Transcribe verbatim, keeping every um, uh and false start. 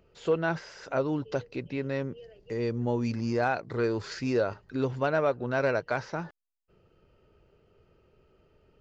Zonas adultas que tienen eh, movilidad reducida, ¿los van a vacunar a la casa?